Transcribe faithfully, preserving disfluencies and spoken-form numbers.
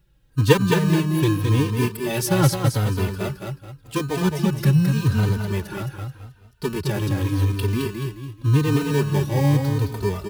जब मैंने फिल्म में एक ऐसा अस्पताल देखा जो बहुत ही गंदी हालत में था तो बेचारे मरीजों के लिए मेरे मन में बहुत दुख हुआ।